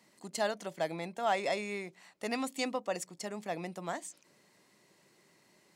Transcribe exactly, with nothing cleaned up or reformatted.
escuchar otro fragmento? ¿Hay, hay, ¿Tenemos tiempo para escuchar un fragmento más?